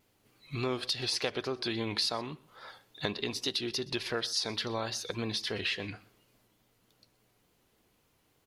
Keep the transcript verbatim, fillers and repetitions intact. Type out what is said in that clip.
moved his capital to Yeongsan, and instituted the first centralized administration.